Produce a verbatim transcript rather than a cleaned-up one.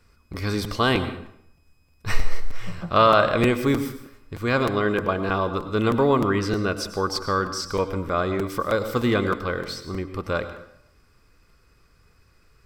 Because he's playing. uh, I mean, if we've if we haven't learned it by now, the, the number one reason that sports cards go up in value for uh, for the younger players, let me put that